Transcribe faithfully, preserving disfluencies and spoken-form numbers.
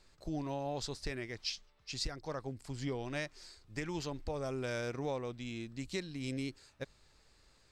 qualcuno sostiene che ci sia ancora confusione, deluso un po' dal ruolo di, di Chiellini.